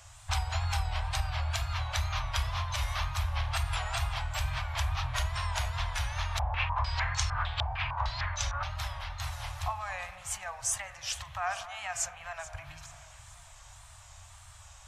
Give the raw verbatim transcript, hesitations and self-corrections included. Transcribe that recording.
Ovo je emisija U središtu pažnje, ja sam Ivana Pribić.